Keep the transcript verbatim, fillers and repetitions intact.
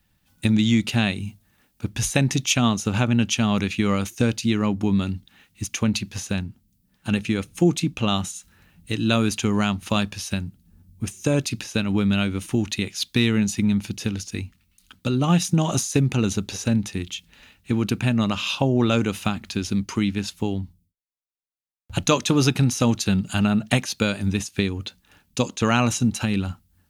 In the U K, the percentage chance of having a child if you're a thirty-year-old woman is twenty percent. And if you're forty plus, it lowers to around five percent, with thirty percent of women over forty experiencing infertility. But life's not as simple as a percentage. It will depend on a whole load of factors and previous form. A doctor was a consultant and an expert in this field, Doctor Alison Taylor.